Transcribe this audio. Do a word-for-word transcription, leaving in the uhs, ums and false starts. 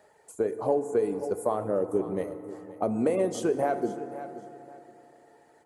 Hold faith to find her a good man. A man shouldn't have to